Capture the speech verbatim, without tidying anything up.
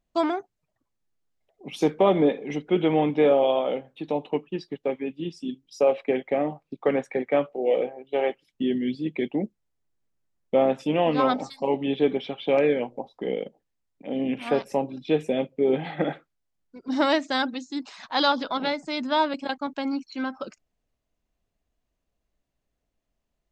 Comment? Je sais pas, mais je peux demander à une petite entreprise que je t'avais dit s'ils savent quelqu'un, s'ils connaissent quelqu'un pour euh, gérer tout ce qui est musique et tout. Ben, sinon, Genre un non, on sera petit... obligé de chercher ailleurs parce que une Ouais. fête sans D J, c'est un peu. Ouais, c'est impossible. Alors, on va essayer de voir avec la compagnie que tu m'as pro-